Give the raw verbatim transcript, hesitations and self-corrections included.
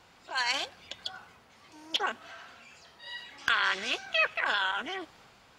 아니, 아니,